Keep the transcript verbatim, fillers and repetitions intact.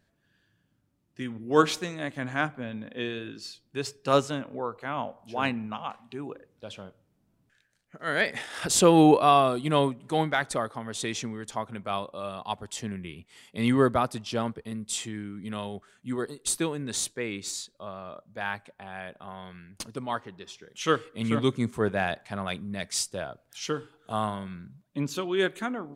The worst thing that can happen is this doesn't work out. Sure. Why not do it? That's right. All right. So, uh, you know, going back to our conversation, we were talking about uh, opportunity, and you were about to jump into, you know, you were still in the space uh, back at um, the Market District. Sure. And sure. you're looking for that kind of like next step. Sure. Um, and so we had kind of